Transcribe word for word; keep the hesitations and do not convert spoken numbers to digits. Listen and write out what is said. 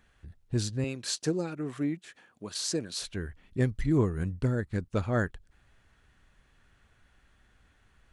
His name, still out of reach, was sinister, impure, and dark at the heart.